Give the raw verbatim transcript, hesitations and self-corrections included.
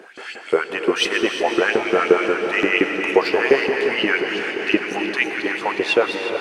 des dossiers, des problèmes, des projets, des nouveautés que les fournisseurs